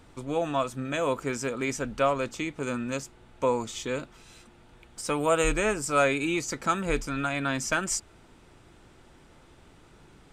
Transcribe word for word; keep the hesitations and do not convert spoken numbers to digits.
Walmart's milk is at least a dollar cheaper than this bullshit. So what it is, like, he used to come here to the ninety-nine cents.